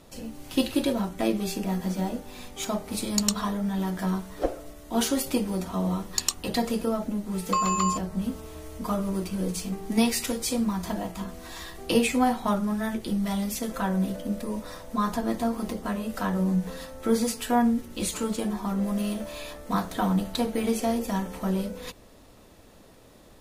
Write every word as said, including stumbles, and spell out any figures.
খিটখিটে ভাবটাই বেশি দেখা যায়। সবকিছু যেন ভালো না লাগা, অস্বস্তি বোধ হওয়া, এটা থেকেও আপনি বুঝতে পারবেন যে আপনি গর্ভবতী হয়েছেন। নেক্সট হচ্ছে মাথা ব্যথা। এই সময় হরমোনাল ইমব্যালেন্সের কারণে কিন্তু মাথা ব্যথাও হতে পারে, কারণ প্রোজেস্টেরন এস্ট্রোজেন হরমোনের মাত্রা অনেকটা বেড়ে যায়, যার ফলে